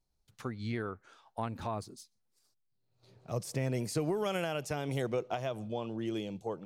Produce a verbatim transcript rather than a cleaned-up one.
per year on causes. Outstanding. So we're running out of time here, but I have one really important